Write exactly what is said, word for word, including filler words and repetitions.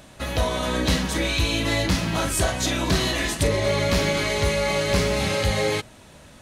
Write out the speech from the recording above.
Born and dreaming on such a winter's day.